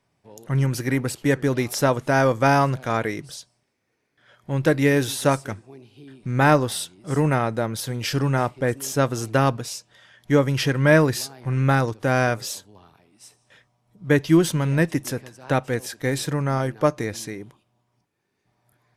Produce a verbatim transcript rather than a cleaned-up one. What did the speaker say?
un jums gribas piepildīt sava tēva vēlna kārības. Un tad Jēzus saka, melus runādams viņš runā pēc savas dabas, jo viņš ir melis un melu tēvs. Bet jūs man neticat, tāpēc, ka es runāju patiesību.